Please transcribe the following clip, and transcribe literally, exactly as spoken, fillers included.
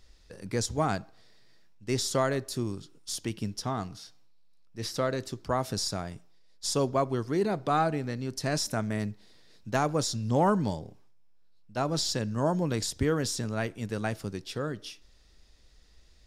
guess what? They started to speak in tongues. They started to prophesy. So what we read about in the New Testament, that was normal. That was a normal experience in life, in the life of the church.